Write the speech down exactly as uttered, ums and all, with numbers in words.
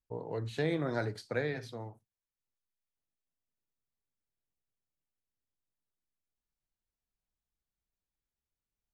O, o en Shein o en AliExpress o...